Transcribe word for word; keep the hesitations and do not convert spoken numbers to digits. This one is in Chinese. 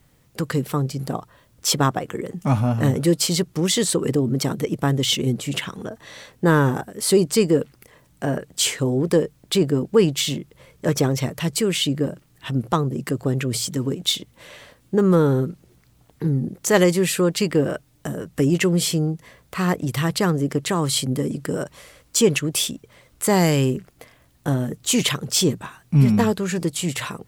都可以放进到七八百个人，嗯、呃，就其实不是所谓的我们讲的一般的实验剧场了。那所以这个呃球的这个位置要讲起来，它就是一个很棒的一个观众席的位置。那么，嗯，再来就是说这个呃北艺中心，它以它这样的一个造型的一个建筑体，在呃剧场界吧，大多数的剧场